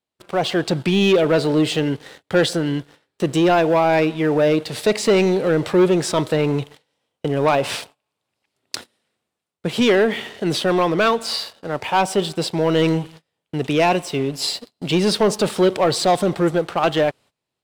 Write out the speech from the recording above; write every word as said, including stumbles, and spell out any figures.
pressure to be a resolution person, to D I Y your way to fixing or improving something in your life. But here, in the Sermon on the Mount, in our passage this morning, in the Beatitudes, Jesus wants to flip our self-improvement project